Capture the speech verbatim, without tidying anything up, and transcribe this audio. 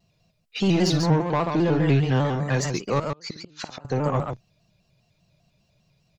He is more popularly known as the Ugly Father of